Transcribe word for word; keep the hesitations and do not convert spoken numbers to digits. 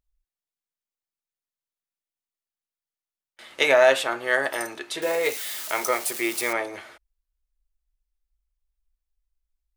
Hey guys, Sean here, and today I'm going to be doing